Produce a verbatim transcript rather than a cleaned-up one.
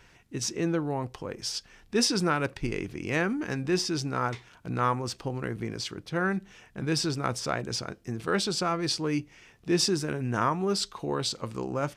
It's in the wrong place. This is not a P A V M, and this is not anomalous pulmonary venous return, and this is not sinus inversus, obviously. This is an anomalous course of the left